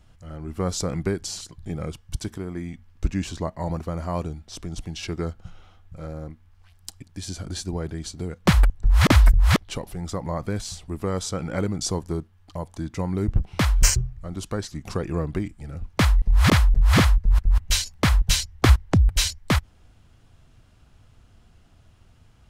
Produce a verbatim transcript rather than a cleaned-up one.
and reverse certain bits. You know, particularly producers like Armand Van Helden, Spin Spin Sugar. Um, this is how, this is the way they used to do it. Chop things up like this, reverse certain elements of the of the drum loop, and just basically create your own beat. You know.